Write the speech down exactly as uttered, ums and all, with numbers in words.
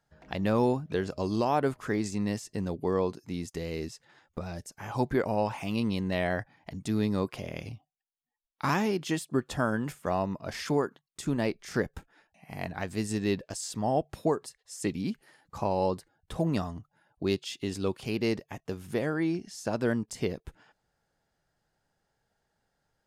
I know there's a lot of craziness in the world these days, but I hope you're all hanging in there and doing okay. I just returned from a short two-night trip, and I visited a small port city called Tongyeong, which is located at the very southern tip